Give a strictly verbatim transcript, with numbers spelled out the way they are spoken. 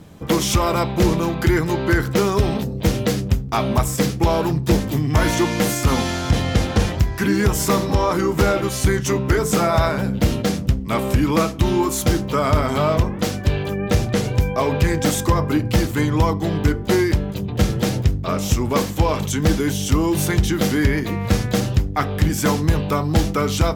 Tu chora por não crer no perdão, a massa implora um pouco mais de opção. Criança morre, o velho sente o pesar na fila do hospital. Alguém descobre que vem logo um bebê. A chuva forte me deixou sem te ver. A crise aumenta, a multa já